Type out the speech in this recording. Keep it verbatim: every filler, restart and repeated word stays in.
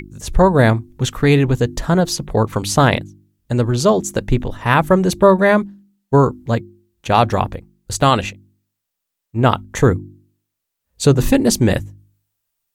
This program was created with a ton of support from science, and the results that people have from this program were like jaw-dropping, astonishing. Not true. So the fitness myth